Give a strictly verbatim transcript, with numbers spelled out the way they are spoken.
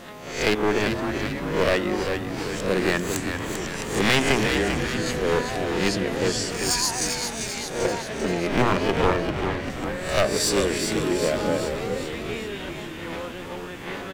what I use. But again, the main thing here for using your voice is, I mean, you don't have to burn uh, the scissors to do that, right?